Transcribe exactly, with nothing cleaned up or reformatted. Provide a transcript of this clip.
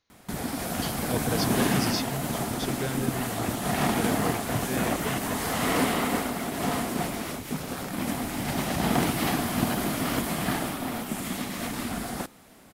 La operación de adquisición supuso un gran desdoblamiento para el fabricante de Pentium.